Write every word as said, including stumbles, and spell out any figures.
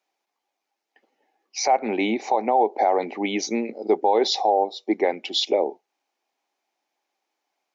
Suddenly, for no apparent reason, the boy's horse began to slow.